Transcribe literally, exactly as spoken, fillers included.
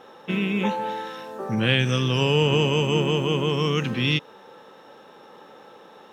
May the Lord be